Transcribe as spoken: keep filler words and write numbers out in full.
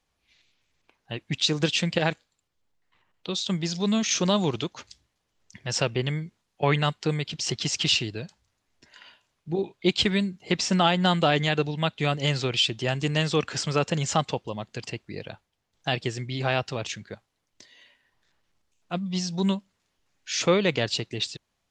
Yani üç yıldır çünkü her dostum biz bunu şuna vurduk. Mesela benim oynattığım ekip sekiz kişiydi. Bu ekibin hepsini aynı anda aynı yerde bulmak dünyanın en zor işi. D and D'nin en zor kısmı zaten insan toplamaktır tek bir yere. Herkesin bir hayatı var çünkü. Abi biz bunu şöyle gerçekleştirdik.